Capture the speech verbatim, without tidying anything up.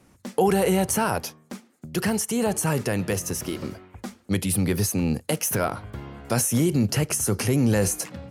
Oder eher zart? Du kannst jederzeit dein Bestes geben. Mit diesem gewissen Extra, was jeden Text so klingen lässt,